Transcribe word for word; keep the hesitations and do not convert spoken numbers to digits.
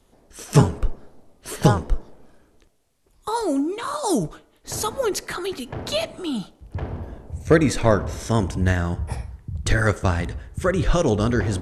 Thump! Thump! Oh no! Someone's coming to get me! Freddy's heart thumped now. Terrified, Freddy huddled under his